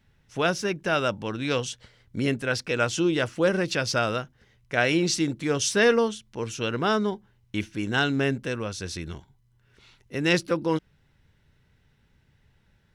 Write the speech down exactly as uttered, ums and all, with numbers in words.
fue aceptada por Dios, mientras que la suya fue rechazada, Caín sintió celos por su hermano y finalmente lo asesinó. En esto